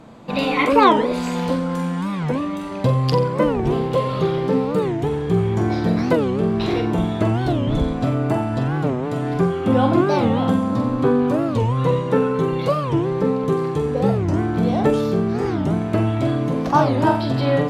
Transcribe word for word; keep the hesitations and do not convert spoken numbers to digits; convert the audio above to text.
Today, I promise. Going down. Yes. All you have to do